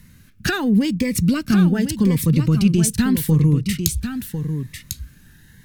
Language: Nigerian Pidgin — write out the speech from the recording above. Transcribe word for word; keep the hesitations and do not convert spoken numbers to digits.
Cow wey get black and white color for the body, they stand for road.